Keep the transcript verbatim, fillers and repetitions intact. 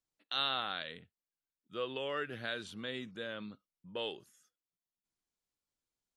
I, the Lord, has made them both.